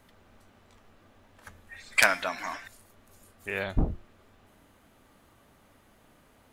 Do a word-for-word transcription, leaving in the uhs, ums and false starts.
Kind of dumb, huh? Yeah.